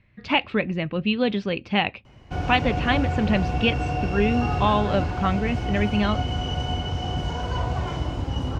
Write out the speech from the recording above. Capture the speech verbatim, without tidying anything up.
Tech, for example, if you legislate tech, by the time it sometimes gets through all of Congress and everything else,